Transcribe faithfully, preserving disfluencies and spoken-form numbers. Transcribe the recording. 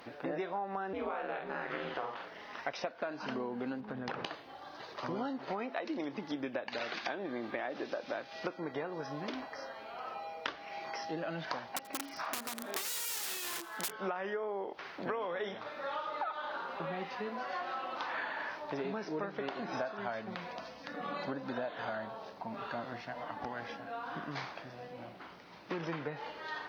Hindi ko maniwala na ganito. Acceptance, bro. Ganun talaga. One point? I didn't even think you did that, Dad. I don't even think I did that, Dad. Look, Miguel was next. Ilan ano siya? Layo. Bro, hey. Imagine. It was perfect. Be that hard. Would it be that hard kung ikaw or siya, ako or siya? Mm-mm. Kasi, you know. It would have been best.